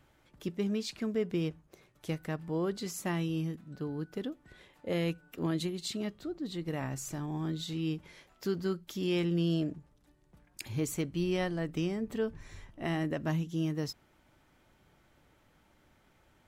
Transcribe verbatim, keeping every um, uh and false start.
que permite que um bebê que acabou de sair do útero, é, onde ele tinha tudo de graça, onde tudo que ele recebia lá dentro é, da barriguinha da